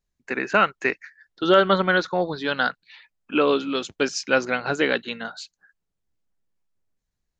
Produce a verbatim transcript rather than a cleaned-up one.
Interesante. ¿Tú sabes más o menos cómo funcionan los, los, pues, las granjas de gallinas?